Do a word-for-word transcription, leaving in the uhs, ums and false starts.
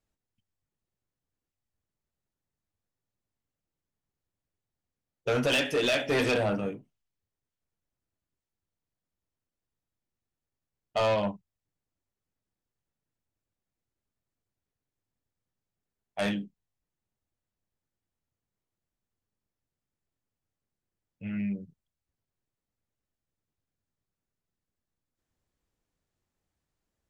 طب انت لعبت لعبت ايه غيرها طيب؟ اه. حلو. امم.